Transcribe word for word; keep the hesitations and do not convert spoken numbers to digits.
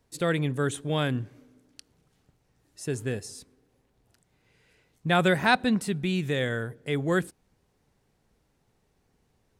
starting in verse one, says this. Now there happened to be there a worth